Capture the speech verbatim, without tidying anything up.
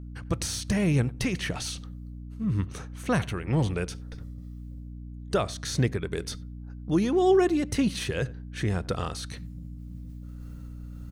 but stay and teach us. Hmm, flattering, wasn't it? Dusk snickered a bit. Were you already a teacher? She had to ask.